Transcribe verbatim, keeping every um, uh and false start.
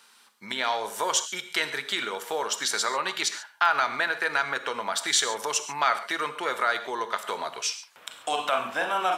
Μια οδός ή κεντρική λεωφόρος της Θεσσαλονίκης αναμένεται να μετονομαστεί σε οδός Μαρτύρων του Εβραϊκού Ολοκαυτώματος. Όταν δεν ανα...